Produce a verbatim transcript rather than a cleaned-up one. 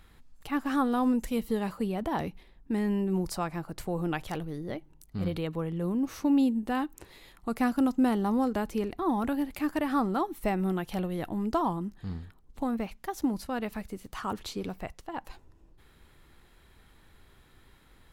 kanske handlar om tre fyra skedar, men motsvarar kanske tvåhundra kalorier. Mm. Är det det både lunch och middag? Och kanske något mellanmål där till, ja då kanske det handlar om femhundra kalorier om dagen. Mm. På en vecka så motsvarar det faktiskt ett halvt kilo fettväv.